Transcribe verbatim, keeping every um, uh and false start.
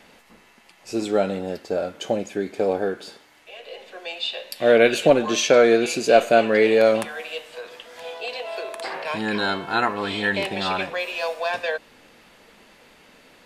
This is running at uh, twenty-three kilohertz. Alright, I just wanted to show you, this is F M radio. And um, I don't really hear anything on it.